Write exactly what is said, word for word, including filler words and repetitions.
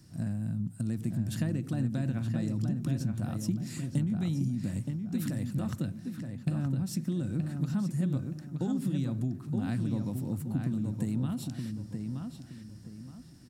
Uh, en leefde ik een bescheiden kleine bijdrage bij jouw boekpresentatie. En nu ben je hierbij. De Vrije Gedachte. Uh, hartstikke leuk. We gaan het hebben over jouw boek, maar eigenlijk ook over overkoepelende thema's.